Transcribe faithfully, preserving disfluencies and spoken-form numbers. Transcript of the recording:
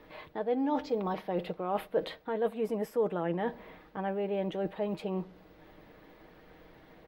Now they're not in my photograph, but I love using a sword liner and I really enjoy painting